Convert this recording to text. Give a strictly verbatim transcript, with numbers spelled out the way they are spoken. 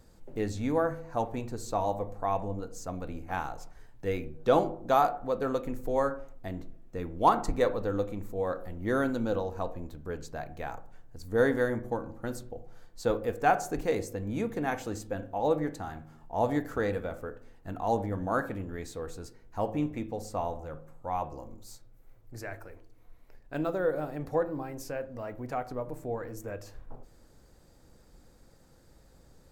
is you are helping to solve a problem that somebody has. They don't got what they're looking for, and they want to get what they're looking for, and you're in the middle helping to bridge that gap. That's a very, very important principle. So if that's the case, then you can actually spend all of your time, all of your creative effort, and all of your marketing resources helping people solve their problems. Exactly. Another uh, important mindset, like we talked about before, is that